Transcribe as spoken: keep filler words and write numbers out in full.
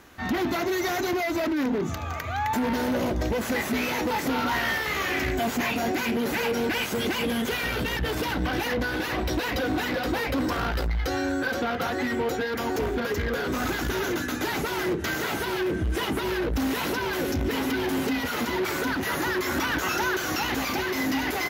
Muito obrigado, meus amigos. Você se apaixona. Tá sabendo você não deixa de levar. Essa daqui você não consegue levar. Já vai, já vai, já vai, já vai, já vai.